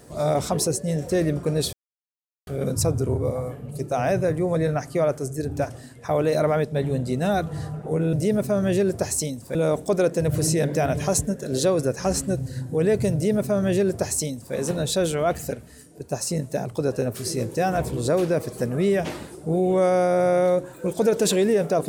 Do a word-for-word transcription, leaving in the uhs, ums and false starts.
خمس سنين التالي ما كناش نصدروا القطاع هذا. اليوم اللي نحكيو على تصدير نتاع حوالي أربعمائة مليون دينار، وديما فما مجال للتحسين. القدرة التنافسية نتاعنا تحسنت، الجودة تحسنت، ولكن ديما فما مجال للتحسين. فإذا نشجعوا أكثر في التحسين نتاع القدرة التنافسية نتاعنا، في الجودة، في التنويع والقدرة التشغيلية نتاع